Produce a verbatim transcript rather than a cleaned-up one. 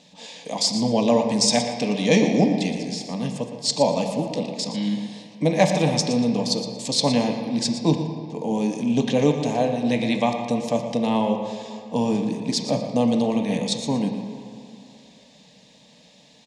alltså, nålar och pincetter, och det gör ju ont givetvis. Han har ju fått skada i foten liksom. Mm. Men efter den här stunden då så får Sonja liksom upp och luckrar upp det här, lägger i vatten fötterna och, och liksom öppnar med nål och grejer, och så får hon nu